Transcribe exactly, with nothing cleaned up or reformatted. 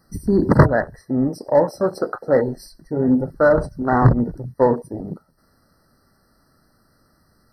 seat elections also took place during the first round of voting.